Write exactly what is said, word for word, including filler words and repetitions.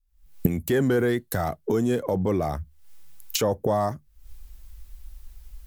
nke mere ka onye ọbụla chọkwa